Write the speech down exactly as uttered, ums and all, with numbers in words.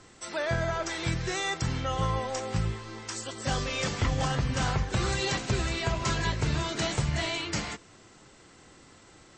Where I really didn't know. So tell me if you wanna.